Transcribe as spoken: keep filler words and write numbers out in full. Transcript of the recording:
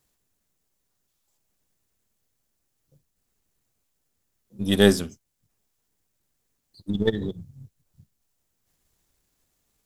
دي لازم. دي لازم.